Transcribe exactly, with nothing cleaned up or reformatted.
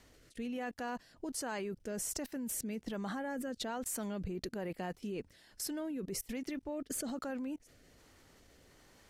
अस्ट्रेलियाका उच्च आयुक्त स्टेफन स्मिथ र महाराजा चार्ल्ससँग भेट गरेका थिए। सुनौ यो विस्तृत रिपोर्ट सहकर्मी